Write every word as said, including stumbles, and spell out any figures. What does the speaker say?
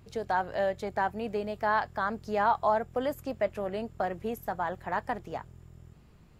चेताव, चेतावनी देने का काम किया और पुलिस की पेट्रोलिंग पर भी सवाल खड़ा कर दिया।